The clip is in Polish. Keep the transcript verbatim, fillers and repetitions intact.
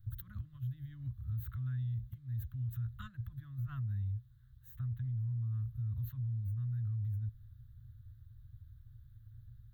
który umożliwił z kolei innej spółce, ale powiązanej z tamtymi dwoma osobom znanego biznesu,